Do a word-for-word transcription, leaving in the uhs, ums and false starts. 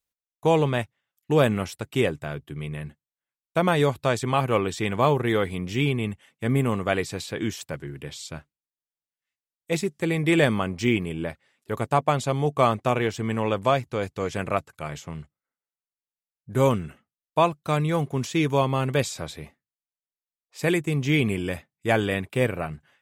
kolme. Luennosta kieltäytyminen. Tämä johtaisi mahdollisiin vaurioihin Jeanin ja minun välisessä ystävyydessä. Esittelin dilemman Jeanille, joka tapansa mukaan tarjosi minulle vaihtoehtoisen ratkaisun. Don, palkkaan jonkun siivoamaan vessasi. Selitin Jeanille jälleen kerran,